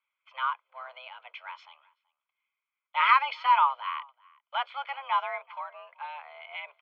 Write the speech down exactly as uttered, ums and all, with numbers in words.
It's not worthy of addressing. Now, having said all that, let's look at another important, uh,